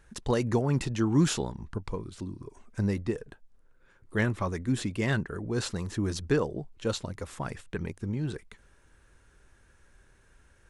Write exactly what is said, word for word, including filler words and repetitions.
Let's play Going to Jerusalem, proposed Lulu, and they did. Grandfather Goosey Gander whistling through his bill just like a fife to make the music.